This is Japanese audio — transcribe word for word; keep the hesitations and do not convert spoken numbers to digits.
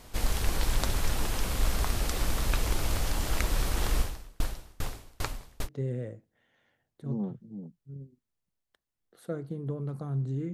て、ちょっと、うんうん。うん最近どんな感じ